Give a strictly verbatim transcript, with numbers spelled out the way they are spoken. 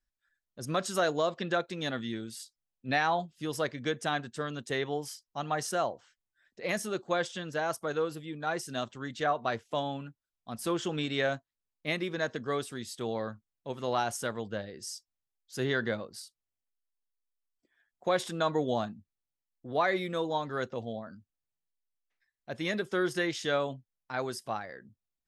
As much as I love conducting interviews, now feels like a good time to turn the tables on myself, to answer the questions asked by those of you nice enough to reach out by phone, on social media, and even at the grocery store over the last several days. So here goes. Question number one, why are you no longer at the Horn? At the end of Thursday's show, I was fired.